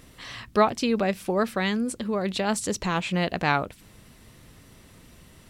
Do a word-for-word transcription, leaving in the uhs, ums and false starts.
Brought to you by four friends who are just as passionate about